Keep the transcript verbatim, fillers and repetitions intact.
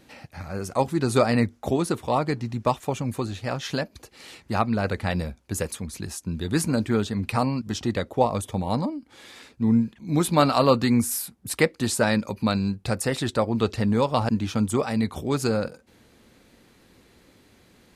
Ja, das ist auch wieder so eine große Frage, die die Bach-Forschung vor sich her schleppt. Wir haben leider keine Besetzungslisten. Wir wissen natürlich, im Kern besteht der Chor aus Thomanern. Nun muss man allerdings skeptisch sein, ob man tatsächlich darunter Tenöre hat, die schon so eine große